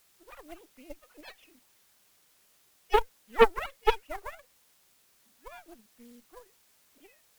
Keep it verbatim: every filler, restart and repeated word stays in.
That won't be a connection. If you're right, if you're right, that would be great. Yeah.